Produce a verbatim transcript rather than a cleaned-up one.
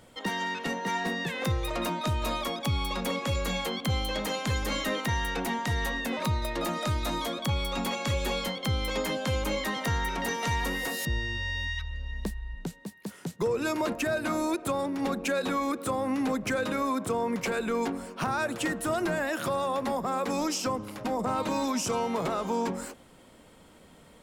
گل مکلو تم مکلو تم مکلو تم کلو هر کی تو نخوا محبوشم محبوشم هبو